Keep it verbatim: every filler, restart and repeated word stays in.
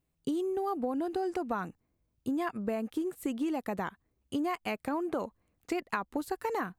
ᱤᱧ ᱱᱚᱶᱟ ᱵᱚᱱᱚᱫᱚᱞ ᱫᱚ ᱵᱟᱝ ! ᱤᱧᱟᱹᱜ ᱵᱮᱝᱠᱤᱝ ᱥᱤᱜᱤᱞ ᱟᱠᱟᱫᱟ ᱾ ᱤᱧᱟᱹᱜ ᱮᱠᱟᱣᱩᱱᱴ ᱫᱚ ᱪᱮᱫ ᱟᱯᱳᱥ ᱟᱠᱟᱱᱟ ?